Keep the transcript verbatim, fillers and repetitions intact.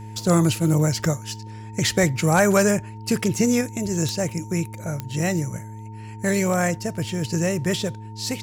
Storms from the west coast. Expect dry weather to continue into the second week of January. Area-wide temperatures today, Bishop sixty.